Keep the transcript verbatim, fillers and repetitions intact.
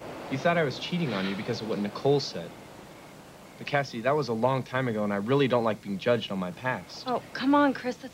You thought I was cheating on you because of what Nicole said. But Cassidy, that was a long time ago, and I really don't like being judged on my past. Oh, come on, Chris. That's